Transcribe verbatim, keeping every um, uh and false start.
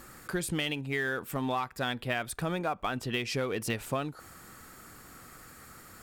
Chris Manning here from Locked On Cavs. Coming up on today's show, it's a fun